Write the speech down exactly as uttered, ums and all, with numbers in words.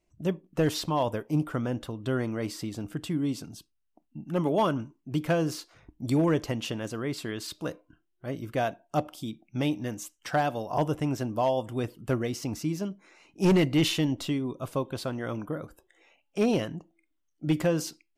They're, they're small, they're incremental during race season for two reasons. Number one, because your attention as a racer is split, right? You've got upkeep, maintenance, travel, all the things involved with the racing season, in addition to a focus on your own growth. And because